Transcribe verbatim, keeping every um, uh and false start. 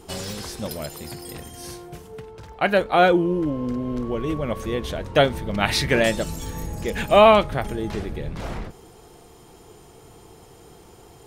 It's not what I think it is. I don't. I, ooh, well, he went off the edge. I don't think I'm actually going to end up getting. Oh, crap, he did again.